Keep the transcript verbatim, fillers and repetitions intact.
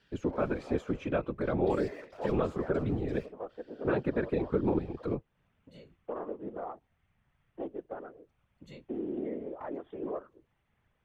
che suo padre si è suicidato per amore e un altro carabiniere, ma anche perché in quel momento ji ji